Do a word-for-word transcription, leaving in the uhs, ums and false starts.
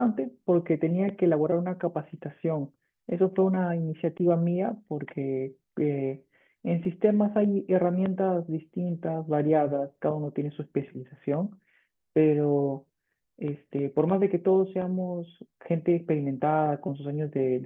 Antes porque tenía que elaborar una capacitación. Eso fue una iniciativa mía porque eh, en sistemas hay herramientas distintas, variadas, cada uno tiene su especialización, pero este, por más de que todos seamos gente experimentada con sus años de, de